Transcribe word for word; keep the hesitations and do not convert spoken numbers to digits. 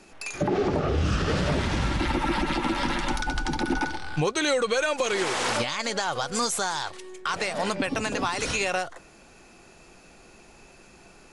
മുതലയോട് വരാൻ പറയൂ. ഞാനിതാ വന്നു സാർ. അതെ, ഒന്ന് പെട്ടെന്ന് എന്റെ വായിലേക്ക് കയറ.